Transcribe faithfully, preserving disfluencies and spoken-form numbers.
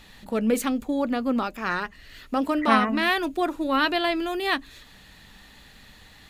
คนไม่ช่างพูดนะคุณหมอขาบางคนบอกแม่หนูปวดหัวเป็นอะไรไม่รู้เนี่ย